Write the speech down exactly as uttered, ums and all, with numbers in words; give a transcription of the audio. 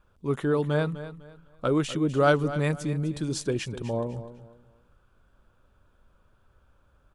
Look here, old man, I wish you would drive with Nancy and me to the station tomorrow.